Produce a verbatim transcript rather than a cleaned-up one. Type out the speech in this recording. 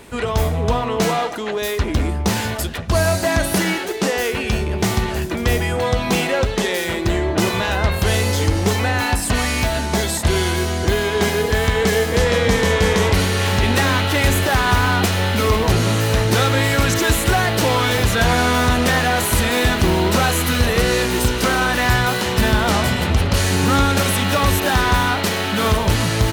You don't wanna walk away to the world that sees the day. Maybe we'll meet again. You were my friend, you were my sweet mistake. And I can't stop, no. Loving you is just like poison that I sip for us to live. It's run out now. Run, Lucy, don't stop, no.